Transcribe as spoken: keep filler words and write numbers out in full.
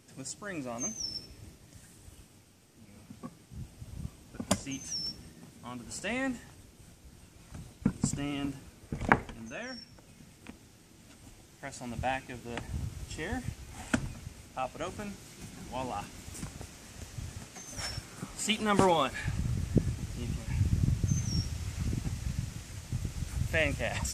with springs on them. Put the seat onto the stand, put the stand in there, press on the back of the chair, pop it open, voila. Seat number one. You can fan cast.